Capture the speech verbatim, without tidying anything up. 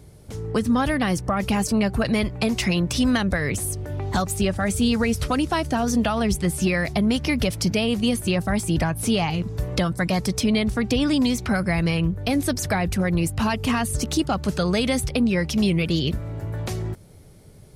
with modernized broadcasting equipment and trained team members. Help C F R C raise twenty-five thousand dollars this year and make your gift today via C F R C dot C A. Don't forget to tune in for daily news programming and subscribe to our news podcasts to keep up with the latest in your community.